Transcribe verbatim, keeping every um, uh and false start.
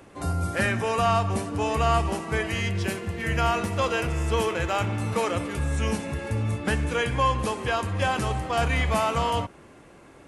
E volavo, volavo felice più in alto del sole ed ancora più su, mentre il mondo pian piano spariva lontano.